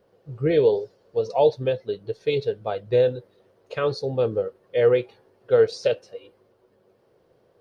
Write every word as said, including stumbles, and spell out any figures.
Grewal was ultimately defeated by then councilmember Eric Garcetti.